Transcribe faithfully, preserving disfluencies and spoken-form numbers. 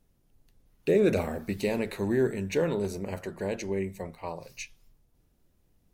Davidar began a career in journalism after graduating from college.